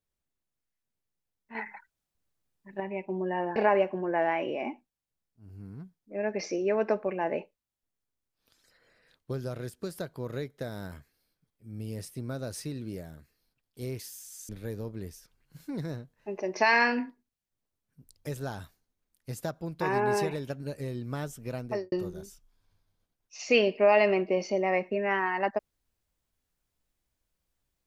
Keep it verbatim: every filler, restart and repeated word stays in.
Rabia acumulada. Rabia acumulada ahí, ¿eh? Ujú. Yo creo que sí. Yo voto por la D. Pues la respuesta correcta, mi estimada Silvia, es redobles. Chan, chan, chan. Es la A. Está a punto de iniciar Ay, el, el más grande de el- todas. sí, probablemente se le avecina la